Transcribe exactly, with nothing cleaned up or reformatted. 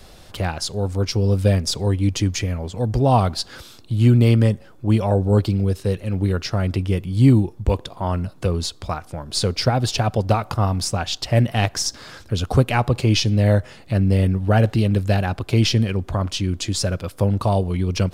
podcasts or virtual events or YouTube channels or blogs. You name it, we are working with it, and we are trying to get you booked on those platforms. So travis chappell dot com slash ten X. There's a quick application there, and then right at the end of that application, it'll prompt you to set up a phone call where you'll jump